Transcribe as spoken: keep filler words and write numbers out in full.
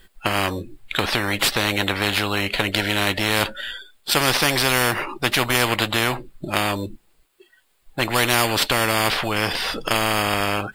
um, go through each thing individually, kind of give you an idea. Some of the things that are that you'll be able to do. Um, I think right now we'll start off with uh,